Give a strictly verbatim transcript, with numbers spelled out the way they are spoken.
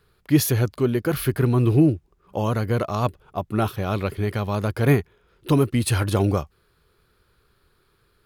کی صحت کو لے کر فکر مند ہوں اور اگر آپ اپنا خیال رکھنے کا وعدہ کریں تو میں پیچھے ہٹ جاؤں گا۔